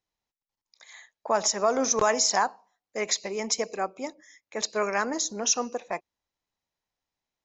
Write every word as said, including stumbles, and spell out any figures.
Qualsevol usuari sap, per experiència pròpia, que els programes no són perfectes.